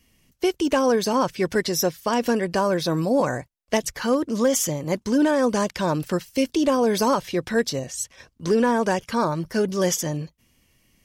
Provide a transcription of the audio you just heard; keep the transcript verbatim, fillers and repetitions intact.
fifty dollars off your purchase of five hundred dollars or more. That's code LISTEN at Blue Nile dot com for fifty dollars off your purchase. Blue Nile dot com, code LISTEN.